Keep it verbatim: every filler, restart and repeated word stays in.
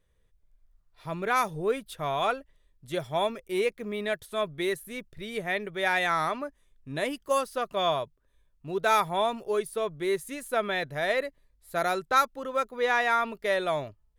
हमरा होइ छल जे हम एक मिनटसँ बेसी फ्री हैंड व्यायाम नहि कऽ सकब मुदा हम ओहिसँ बेसी समय धरि सरलतापूर्वक व्यायाम कयलहुँ।